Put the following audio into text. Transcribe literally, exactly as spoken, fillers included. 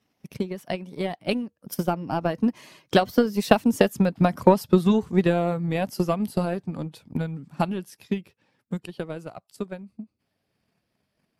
Krieges eigentlich eher eng zusammenarbeiten. Glaubst du, sie schaffen es jetzt mit Macrons Besuch wieder mehr zusammenzuhalten und einen Handelskrieg möglicherweise abzuwenden?